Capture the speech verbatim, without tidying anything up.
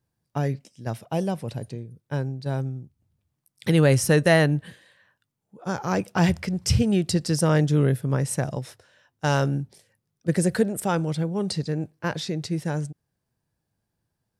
I love I love what I do. And um, anyway, so then I, I had continued to design jewellery for myself um, because I couldn't find what I wanted. And actually in two thousand